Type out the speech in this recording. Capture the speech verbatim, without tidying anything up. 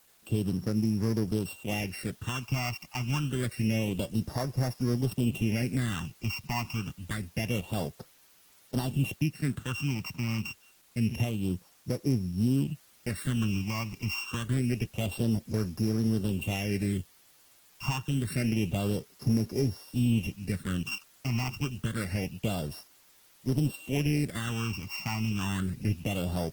Caden, from the RotoViz flagship podcast. I wanted to let you know that the podcast you are listening to right now is sponsored by BetterHelp. And I can speak from personal experience and tell you that if you or someone you love is struggling with depression or dealing with anxiety, talking to somebody about it can make a huge difference. And that's what BetterHelp does. Within forty-eight hours of signing on with BetterHelp,